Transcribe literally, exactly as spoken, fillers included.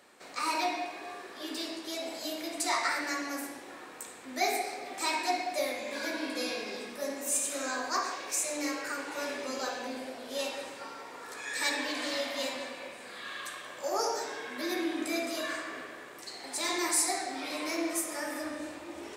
әріп үйреткен екінші анамыз. Біз тәртіпті, білімді, үлкенді сыйлауға, кісіні қамқор бола білуге тәрбиелеген. Ол білімді де жанашыр менің ұстазым.